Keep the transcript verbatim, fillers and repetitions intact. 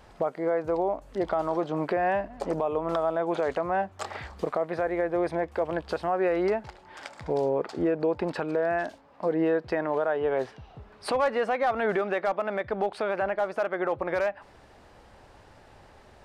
बाकी गाइस देखो ये कानों के झुमके हैं, ये बालों में लगाने का कुछ आइटम है और काफ़ी सारी गाइस देखो इसमें अपने चश्मा भी आई है और ये दो तीन छल्ले हैं और ये चेन वगैरह आई है गाइस। सो गाइस जैसा कि आपने वीडियो में देखा अपन ने मेकअप बॉक्स का खजाना काफ़ी सारे पैकेट ओपन करे।